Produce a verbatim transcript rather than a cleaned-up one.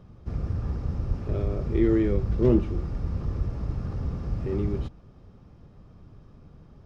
uh, area of Brunswick, and he was